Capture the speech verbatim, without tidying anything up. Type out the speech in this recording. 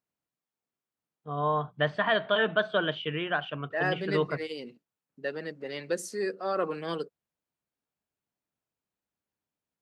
اه، ده الساحل الطيب بس ولا الشرير؟ عشان ما ده تاخدنيش في بين دوكا. البنين، ده بين البنين بس اقرب ان هو